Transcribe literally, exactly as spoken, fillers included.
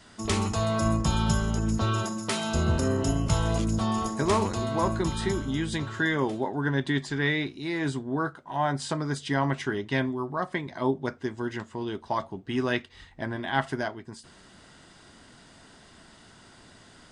Hello and welcome to Using Creo. What we're going to do today is work on some of this geometry. Again, we're roughing out what the Virgin Folio clock will be like, and then after that we can